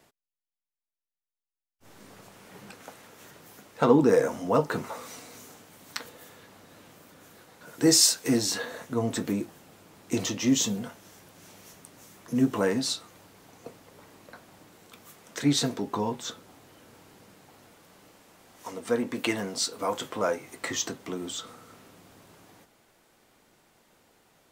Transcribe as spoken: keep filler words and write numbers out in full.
Hello there and welcome. This is going to be introducing new players, three simple chords on the very beginnings of how to play acoustic blues.